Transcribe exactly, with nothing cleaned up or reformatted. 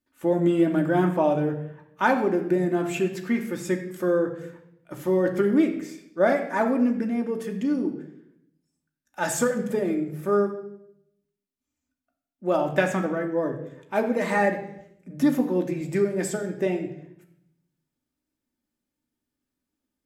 for me and my grandfather, I would have been up Schitt's Creek for six, for for three weeks, right? I wouldn't have been able to do a certain thing for, well, that's not the right word. I would have had difficulties doing a certain thing